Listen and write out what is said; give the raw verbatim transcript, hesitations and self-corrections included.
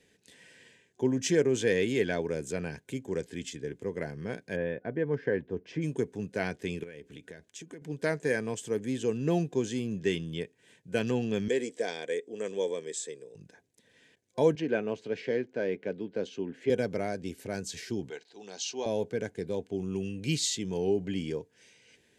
Con Lucia Rosei e Laura Zanacchi, curatrici del programma, eh, abbiamo scelto cinque puntate in replica, cinque puntate a nostro avviso non così indegne da non meritare una nuova messa in onda. Oggi la nostra scelta è caduta sul Fierabras di Franz Schubert, una sua opera che dopo un lunghissimo oblio